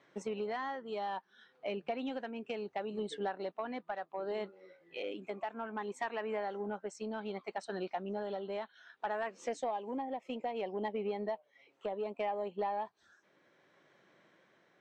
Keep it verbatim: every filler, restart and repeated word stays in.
sensibilidad y a el cariño que también que el Cabildo Insular le pone para poder eh, intentar normalizar la vida de algunos vecinos y en este caso en el camino de la aldea para dar acceso a algunas de las fincas y algunas viviendas que habían quedado aisladas